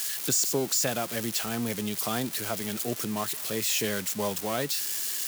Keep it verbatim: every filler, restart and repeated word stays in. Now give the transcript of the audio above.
bespoke setup every time we have a new client to having an open marketplace shared worldwide.